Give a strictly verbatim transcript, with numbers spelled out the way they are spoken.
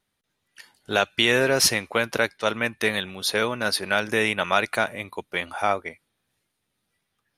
La piedra se encuentra actualmente en el Museo Nacional de Dinamarca en Copenhague.